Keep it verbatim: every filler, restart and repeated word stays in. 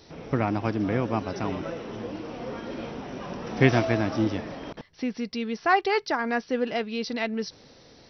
不然的话就没有辦法站穩，非常非常驚險。C C T V cited China Civil Aviation Administration